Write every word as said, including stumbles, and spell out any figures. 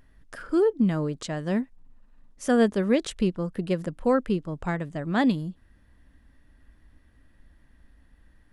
could know each other so that the rich people could give the poor people part of their money,